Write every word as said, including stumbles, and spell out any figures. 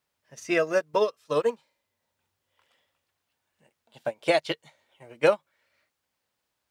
I see a lead bullet floating. If I can catch it. Here we go.